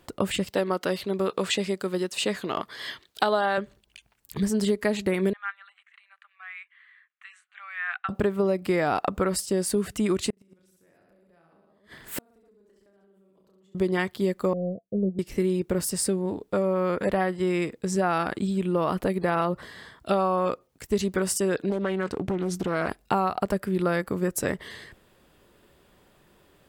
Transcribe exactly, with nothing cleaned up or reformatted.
o všech tématech nebo o všech jako vědět všechno. Ale myslím si, že každý, minimálně lidi, kteří na tom mají ty zdroje a privilegia a prostě jsou v té určité by nějaký jako lidi, kteří prostě jsou uh, rádi za jídlo a tak dál, uh, kteří prostě nemají na to úplně zdroje a, a takovýhle jako věci.